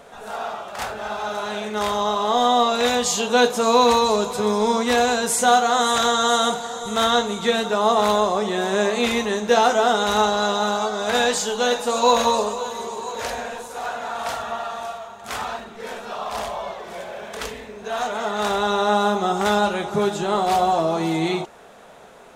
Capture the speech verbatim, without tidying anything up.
اینا عشق تو توی سرم، من گدای این درم. عشق تو توی سرم، من گدای این درم. هر کجایی